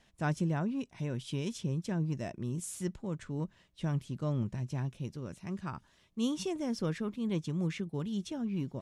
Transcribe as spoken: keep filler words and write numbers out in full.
早期疗愈还有学前教育的迷思破除，希望提供大家可以做个参考。您现在所收听的节目是国立教育广